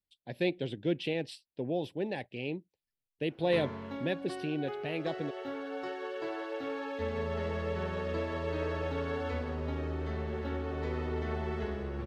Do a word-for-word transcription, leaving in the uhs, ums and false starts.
I think there's a good chance the Wolves win that game. They play a Memphis team that's banged up in the